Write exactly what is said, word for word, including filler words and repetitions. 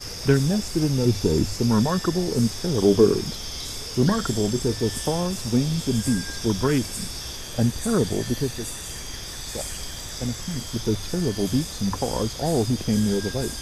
There nested in those days some remarkable and terrible birds. Remarkable because their claws, wings, and beaks were brazen, and terrible because they such and attacked with their terrible beaks and claws all who came near the lake.